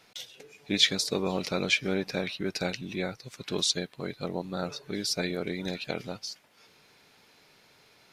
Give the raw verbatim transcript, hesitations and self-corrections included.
هیچکس تابحال تلاشی برای ترکیب تحلیلی اهداف توسعه پایدار با مرزهای سیاره‌ای نکرده است.